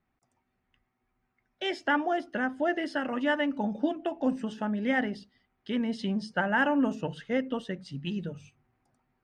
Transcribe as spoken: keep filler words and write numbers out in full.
Esta muestra fue desarrollada en conjunto con sus familiares, quienes instalaron los objetos exhibidos.